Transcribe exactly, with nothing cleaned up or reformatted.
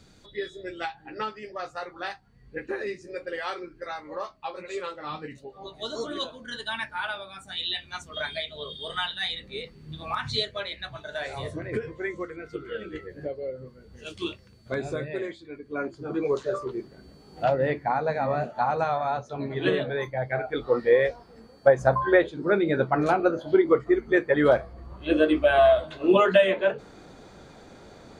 இல்ல அதிமுக சார்பில் இரட்டை சின்னத்தில் யார் இருக்கிறார்களோ அவர்களை நாங்கள் ஆதரிப்போம். பொதுக்குழுவை கூட்டுறதுக்கான கால அவகாசம் இல்லைன்னு தான் சொல்றாங்க. இன்னும் ஒரு ஒரு நாள் தான் இருக்கு. இப்ப மாற்று ஏற்பாடு என்ன பண்றதா சுப்ரீம் கோர்ட் என்ன சொல்றாங்க? சுப்ரீம் கோர்ட் சொல்லியிருக்காங்க. அதாவது கால கால அவகாசம் இல்லை என்பதை கருத்தில் கொண்டு பை சர்க்குலேஷன் கூட நீங்க இதை பண்ணலான்றது சுப்ரீம் கோர்ட் தீர்ப்பிலே தெளிவா இருக்கு. உங்களுடைய கருத்து